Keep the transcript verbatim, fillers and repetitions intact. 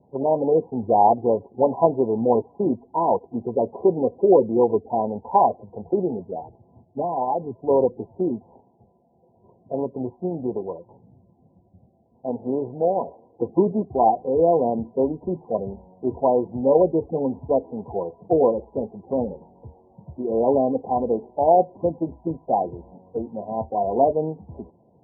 the lamination jobs of one hundred or more sheets out because I couldn't afford the overtime and cost of completing the job. Now I just load up the sheets and let the machine do the work. And here's more. The Fujiflat A L M thirty-two twenty requires no additional instruction course or extensive training. The A L M accommodates all printed sheet sizes, eight point five by eleven,